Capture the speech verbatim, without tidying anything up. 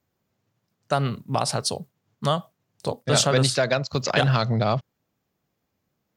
dann war es halt so. Ne? So, das ja, ist halt wenn das, ich da ganz kurz einhaken ja. darf.